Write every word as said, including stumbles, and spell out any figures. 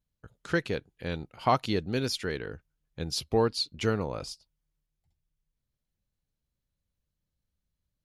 cricket and hockey administrator, and sports journalist.